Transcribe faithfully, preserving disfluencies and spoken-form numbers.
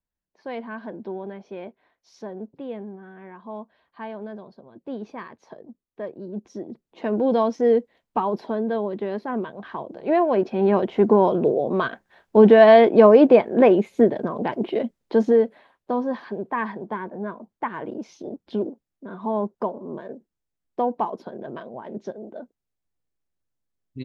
所以它很多那些神殿啊，然后还有那种什么地下城的遗址，全部都是保存的，我觉得算蛮好的。因为我以前也有去过罗马，我觉得有一点类似的那种感觉，就是都是很大很大的那种大理石柱，然后拱门都保存的蛮完整的。嗯，